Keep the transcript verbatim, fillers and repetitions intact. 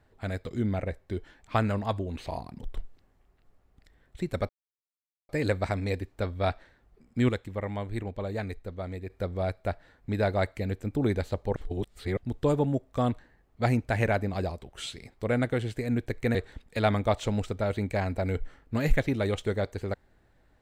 hänet on ymmärretty, hän on avun saanut. Siitäpä teille vähän mietittävää, minullekin varmaan hirmu paljon jännittävää mietittävää, että mitä kaikkea nyt tuli tässä porthuussa, mutta toivon mukaan vähintään herätin ajatuksiin. Todennäköisesti en nyt kenen elämän katsomusta täysin kääntänyt, no ehkä sillä, jos työ käytte sieltä